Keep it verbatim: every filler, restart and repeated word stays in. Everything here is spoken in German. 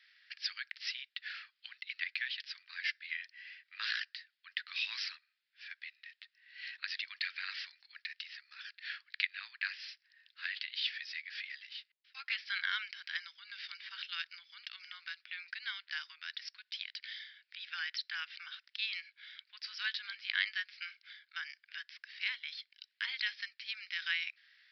zurückzieht und in der Kirche zum Beispiel Macht und Gehorsam verbindet. Also die Unterwerfung unter diese Macht. Und genau das halte ich für sehr gefährlich. Vorgestern Abend hat eine Runde von Fachleuten rund um Norbert Blüm genau darüber diskutiert. Wie weit darf Macht gehen? Wozu sollte man sie einsetzen? Wann wird's gefährlich? All das sind Themen der Reihe